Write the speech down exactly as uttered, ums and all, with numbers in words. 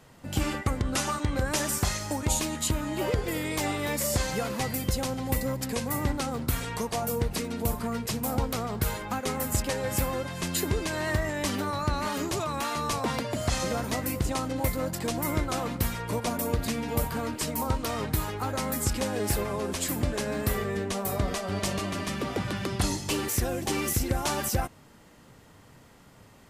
Մոտդ կմանամ, քո բարոդին որքան թիմանամ, առանց քեզ օր չունենամ։ Յար հավիտյան մոտդ կմանամ, քո բարոդին որքան թիմանամ, առանց քեզ օր չունենամ։ Դու ինձ հրդի սիրած